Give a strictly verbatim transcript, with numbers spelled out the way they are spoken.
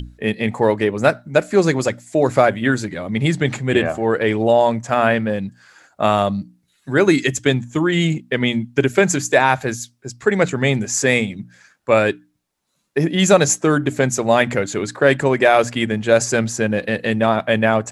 in, in Coral Gables. That that feels like it was like four or five years ago. I mean, he's been committed yeah. for a long time, and um, really, it's been three. I mean, the defensive staff has has pretty much remained the same, but he's on his third defensive line coach. So it was Craig Kuligowski, then Jess Simpson, and, and now and now